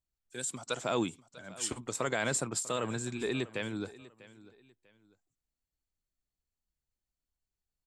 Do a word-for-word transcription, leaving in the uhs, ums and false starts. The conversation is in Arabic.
في ناس محترفه قوي، انا بشوف بتفرج على ناس، انا بستغرب الناس دي اللي إيه اللي بتعمله ده.